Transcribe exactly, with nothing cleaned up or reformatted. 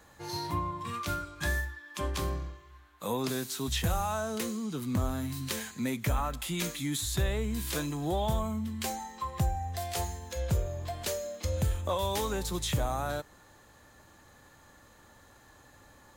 Oh, little child of mine, may God keep you safe and warm. Oh, little child.